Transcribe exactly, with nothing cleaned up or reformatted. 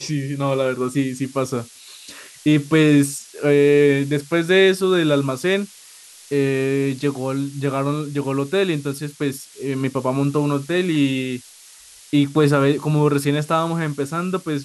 Sí, no, la verdad sí, sí pasa. Y pues eh, después de eso del almacén, eh, llegó, el- llegaron, llegó el hotel y entonces pues eh, mi papá montó un hotel y, y pues a ver, como recién estábamos empezando, pues